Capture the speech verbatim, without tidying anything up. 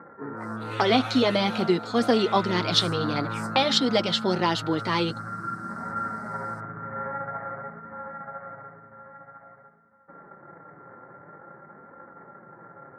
A legkiemelkedőbb hazai agráreseményen elsődleges forrásból tájékozódunk.